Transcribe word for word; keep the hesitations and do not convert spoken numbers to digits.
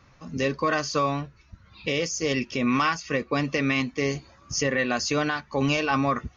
del corazón es el que más frecuentemente se relaciona con el amor.